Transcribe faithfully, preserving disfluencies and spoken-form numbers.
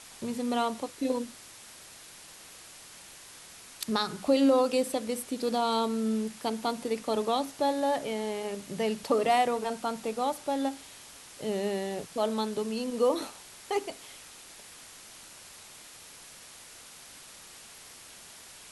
Mi sembrava un po' più... Ma quello che si è vestito da mm, cantante del coro gospel, eh, del torero cantante gospel, eh, Colman Domingo,